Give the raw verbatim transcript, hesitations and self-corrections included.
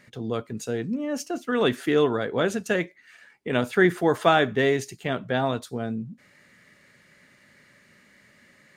to look and say, yeah, this doesn't really feel right. Why does it take, you know, three, four, five days to count ballots when